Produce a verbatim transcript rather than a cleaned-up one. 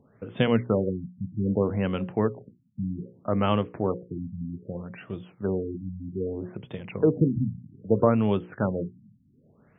sandwich building, number ham and pork, the amount of pork that you can use sandwich was very, very substantial. The bun was kind of